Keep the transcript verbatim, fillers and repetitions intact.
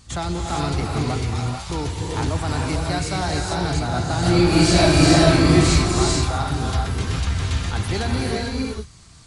Trano tanan-dehibe anaovana tetikasa ahitana zaratany isa-isa. Any ivelany